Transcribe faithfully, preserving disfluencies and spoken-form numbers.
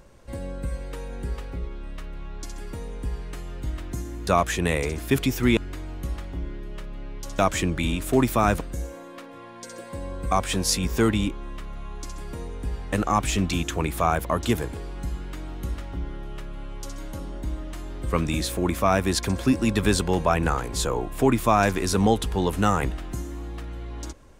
Option A, fifty-three. Option B, forty-five. Option C, thirty. And option D, twenty-five are given. From these, forty-five is completely divisible by nine, so forty-five is a multiple of nine.